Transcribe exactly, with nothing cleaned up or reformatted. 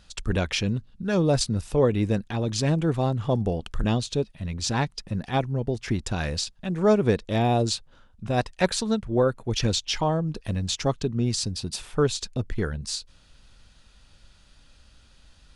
production, no less an authority than Alexander von Humboldt pronounced it an exact and admirable treatise, and wrote of it as that excellent work which has charmed and instructed me since its first appearance.